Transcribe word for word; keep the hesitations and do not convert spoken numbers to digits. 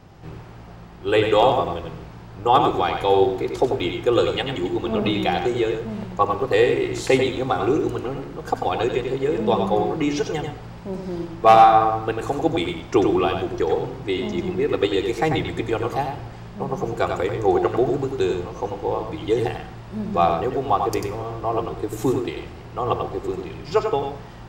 lên đó và mình nói một vài câu cái thông điệp, cái lời nhắn nhủ của mình nó đi cả thế giới, và mình có thể xây dựng cái mạng lưới của mình nó, nó khắp mọi nơi trên thế giới, toàn cầu nó đi rất nhanh, và mình không có bị trụ lại một chỗ. Vì chị cũng biết là bây giờ cái khái niệm kinh doanh nó khác, nó nó không cần phải ngồi trong bốn cái bức tường, nó không có bị giới hạn, và nếu có marketing nó nó là một cái phương tiện, nó là một cái phương tiện rất tốt